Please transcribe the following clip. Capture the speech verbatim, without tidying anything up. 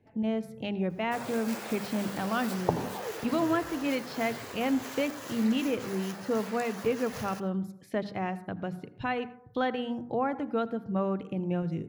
in your bathroom, kitchen, and laundry room. You will want to get it checked and fixed immediately to avoid bigger problems such as a busted pipe, flooding, or the growth of mold and mildew.